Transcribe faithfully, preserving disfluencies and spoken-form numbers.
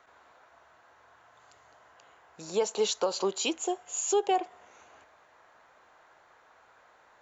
если что случится супер